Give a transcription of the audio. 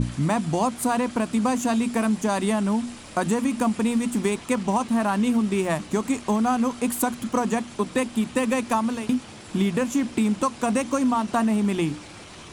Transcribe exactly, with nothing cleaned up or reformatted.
ਮੈਂ ਬਹੁਤ ਸਾਰੇ ਪ੍ਰਤਿਭਾਸ਼ਾਲੀ ਕਰਮਚਾਰੀਆਂ ਨੂੰ ਅਜੇ ਵੀ ਕੰਪਨੀ ਵਿੱਚ ਵੇਖ ਕੇ ਬਹੁਤ ਹੈਰਾਨੀ ਹੁੰਦੀ ਹੈ ਕਿਉਂਕਿ ਉਹਨਾਂ ਨੂੰ ਇੱਕ ਸਖਤ ਪ੍ਰੋਜੈਕਟ ਉੱਤੇ ਕੀਤੇ ਗਏ ਕੰਮ ਲਈ ਲੀਡਰਸ਼ਿਪ ਟੀਮ ਤੋਂ ਕਦੇ ਕੋਈ ਮਾਨਤਾ ਨਹੀਂ ਮਿਲੀ।